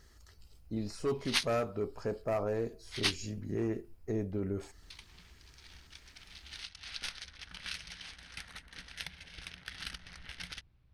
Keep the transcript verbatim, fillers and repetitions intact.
Il s'occupa de préparer ce gibier et de le faire.